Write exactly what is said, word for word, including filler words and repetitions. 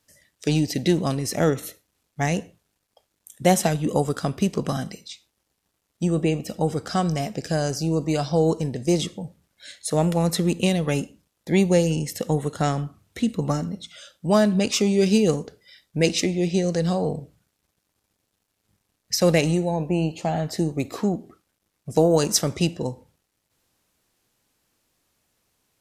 for you to do on this earth, right? That's how you overcome people bondage. You will be able to overcome that because you will be a whole individual. So I'm going to reiterate three ways to overcome people bondage. One, make sure you're healed. Make sure you're healed and whole, so that you won't be trying to recoup voids from people.